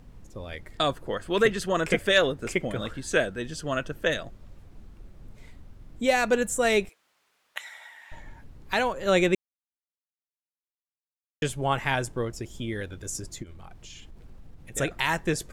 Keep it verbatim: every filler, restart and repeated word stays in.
to like. Of course. Well, kick, they just want it kick, to fail at this point, going. Like you said. They just want it to fail. Yeah, but it's like, I don't like. I think I just want Hasbro to hear that this is too much. It's yeah. like at this